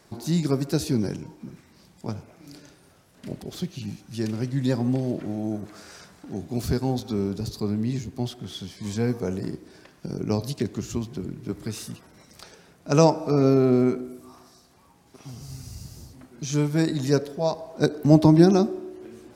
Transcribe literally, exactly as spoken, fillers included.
anti-gravitationnel. Voilà. Bon, pour ceux qui viennent régulièrement aux, aux conférences de, d'astronomie, je pense que ce sujet va les, euh, leur dire quelque chose de, de précis. Alors, euh, je vais, il y a trois... Euh, on m'entend bien là ?